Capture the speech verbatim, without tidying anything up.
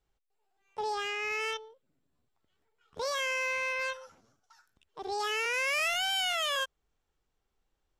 Rian, Rian, Rian.